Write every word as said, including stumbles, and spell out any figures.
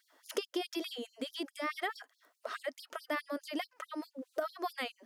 कि केटीले हिन्दी गीत गाएर भारतीय प्रधानमन्त्रीलाई प्रमुग्ध बनाइन्।